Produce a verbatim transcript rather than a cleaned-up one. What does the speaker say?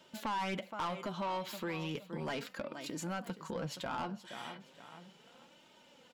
Certified alcohol-free life coach. Isn't that the coolest job?